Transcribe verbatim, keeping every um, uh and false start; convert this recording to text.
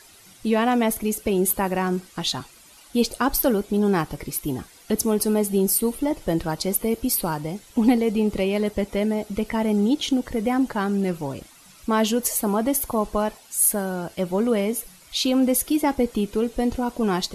Ioana mi-a scris pe Instagram așa: ești absolut minunată, Cristina. Îți mulțumesc din suflet pentru aceste episoade, unele dintre ele pe teme de care nici nu credeam că am nevoie. Mă ajuți să mă descoper, să evoluez și îmi deschizi apetitul pentru a cunoaște